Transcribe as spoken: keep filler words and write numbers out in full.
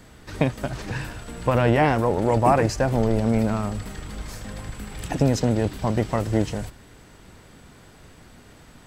But uh, yeah, ro robotics definitely. I mean, uh, I think it's going to be a big part of the future.